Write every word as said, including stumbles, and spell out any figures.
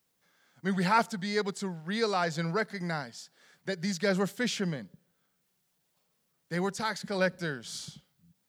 I mean, we have to be able to realize and recognize that these guys were fishermen. They were tax collectors.